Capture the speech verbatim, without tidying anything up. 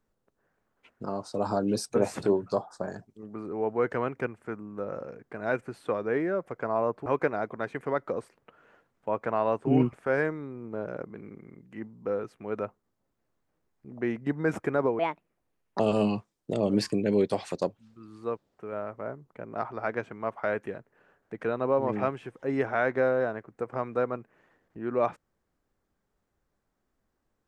اه بصراحة المسك بس ريحته تحفة يعني. بز- وابويا كمان كان في ال... كان قاعد في السعودية، فكان على طول، هو كان ع- كنا عايشين في مكة اصلا، فكان على طول امم. فاهم، آه، بنجيب آه، اسمه ايه ده، بيجيب مسك نبوي يعني. اه لا، المسك النبوي تحفة طبعا. بالظبط، آه، فاهم، كان احلى حاجة اشمها في حياتي يعني. لكن انا بقى ما مم. افهمش في اي حاجة يعني، كنت افهم دايما يقولوا